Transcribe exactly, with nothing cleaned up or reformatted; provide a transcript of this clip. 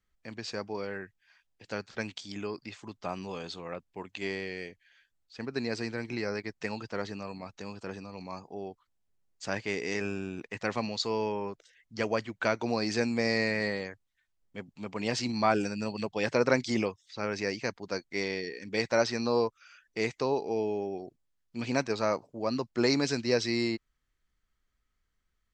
empecé a poder estar tranquilo disfrutando de eso, ¿verdad? Porque siempre tenía esa intranquilidad de que tengo que estar haciendo algo más, tengo que estar haciendo algo más, o sabes que el estar famoso Yaguayucá, como dicen, me, me, me ponía así mal, ¿entendés? No, no podía estar tranquilo, ¿sabes? Decía, hija de puta, que en vez de estar haciendo esto, o imagínate, o sea, jugando Play me sentía así